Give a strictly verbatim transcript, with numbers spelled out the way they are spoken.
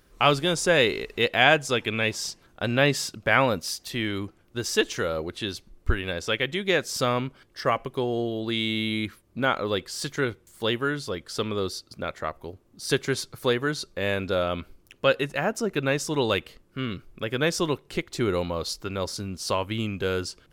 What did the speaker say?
I was gonna say it adds like a nice a nice balance to the Citra, which is pretty nice. Like I do get some tropically, not like Citra flavors, like some of those not tropical citrus flavors, and um, but it adds like a nice little like hmm like a nice little kick to it almost. The Nelson Sauvin does.